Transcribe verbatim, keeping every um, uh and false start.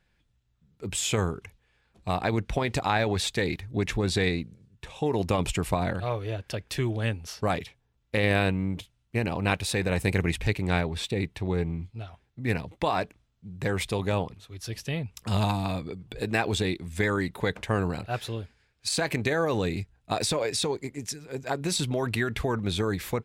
absurd. Uh, I would point to Iowa State, which was a total dumpster fire. Oh, yeah. It's like two wins. Right. And, you know, not to say that I think anybody's picking Iowa State to win. No. You know, but they're still going. Sweet sixteen. Uh, and that was a very quick turnaround. Absolutely. Secondarily, uh, so so it's uh, this is more geared toward Missouri football.